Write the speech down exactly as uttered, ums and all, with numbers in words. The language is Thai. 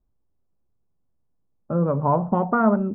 เออแบบหอหอป้ามัน